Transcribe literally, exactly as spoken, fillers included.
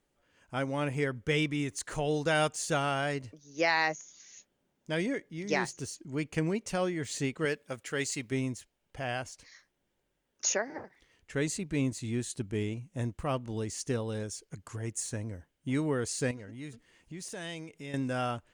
I want to hear "Baby, It's Cold Outside." Yes. Now you're you yes. used to. We can we tell your secret of Tracy Bean's past? Sure. Tracy Bean's used to be, and probably still is, a great singer. You were a singer. You you sang in uh,